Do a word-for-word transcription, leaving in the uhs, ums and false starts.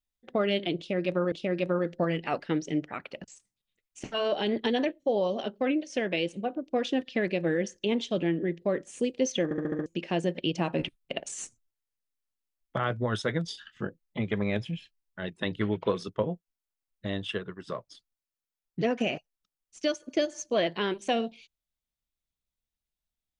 reported and caregiver caregiver reported outcomes in practice. So an, another poll, according to surveys, what proportion of caregivers and children report sleep disturbance because of atopic dermatitis? Five more seconds for incoming answers. All right, thank you. We'll close the poll and share the results. Okay, still still split. Um, so